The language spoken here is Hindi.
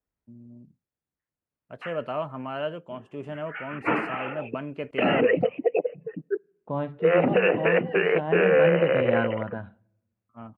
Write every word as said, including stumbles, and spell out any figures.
अच्छा ये बताओ, हमारा जो कॉन्स्टिट्यूशन है वो कौन से साल में बन के तैयार हुआ था? कॉन्स्टिट्यूशन कौन से साल में बन के तैयार हुआ था? हाँ